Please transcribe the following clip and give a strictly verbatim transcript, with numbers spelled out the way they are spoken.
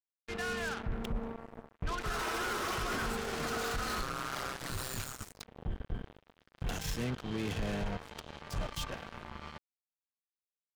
I think we have touchdown.